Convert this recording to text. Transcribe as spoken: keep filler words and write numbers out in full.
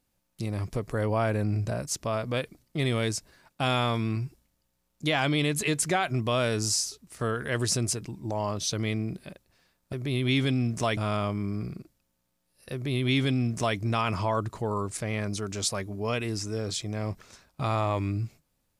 you know, put Bray Wyatt in that spot. But anyways, um, yeah, I mean, it's it's gotten buzz for ever since it launched. I mean, I mean even like um, I mean, even like non-hardcore fans are just like, what is this, you know? Um,